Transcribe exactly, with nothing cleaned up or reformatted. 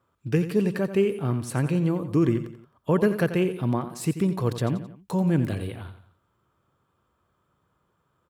ᱫᱟᱹᱭᱠᱟᱹ ᱞᱮᱠᱟᱛᱮ, ᱟᱢ ᱥᱟᱸᱜᱮ ᱧᱚᱜ ᱫᱩᱨᱤᱵ ᱚᱨᱰᱟᱨ ᱠᱟᱛᱮ ᱟᱢᱟᱜ ᱥᱤᱯᱤᱝ ᱠᱷᱚᱨᱪᱟᱢ ᱠᱚᱢ ᱮᱢ ᱫᱟᱲᱮᱭᱟᱜᱼᱟ ᱾